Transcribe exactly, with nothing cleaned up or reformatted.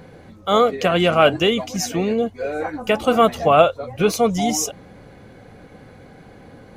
un Carriera dei Kisung, quatre-vingt-trois, deux cent dix